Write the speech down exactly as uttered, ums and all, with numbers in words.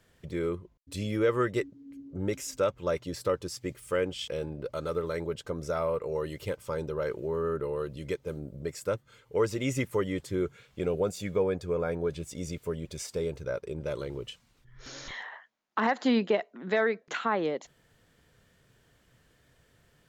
Do. Do you ever get mixed up, like you start to speak French and another language comes out, or you can't find the right word, or you get them mixed up? Or is it easy for you to, you know, once you go into a language, it's easy for you to stay into that, in that language? I have to get very tired.